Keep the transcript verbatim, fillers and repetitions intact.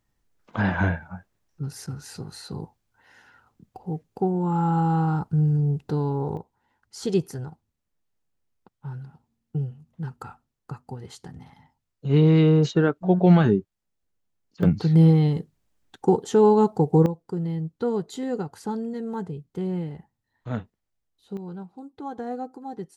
はいはいはい。そうそうそうそう。ここは、うーんと、私立の、あの、うん、なんか、学校でしたね。ええ、それは高校うん。まで行ったえっとんですか？ね、こ小学校ご、ろくねんと中学さんねんまでいて、はい。そう、な、本当は大学まで